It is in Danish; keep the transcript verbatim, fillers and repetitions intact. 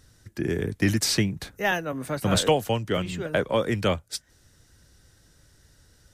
det, det er lidt sent. Ja, når man først når man har, står foran bjørnen og ændrer